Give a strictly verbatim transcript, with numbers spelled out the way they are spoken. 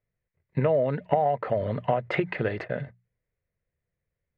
Non-Archon articulator.